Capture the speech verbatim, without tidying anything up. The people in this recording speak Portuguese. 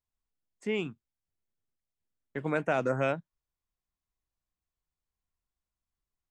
Sim, tinha comentado, aham.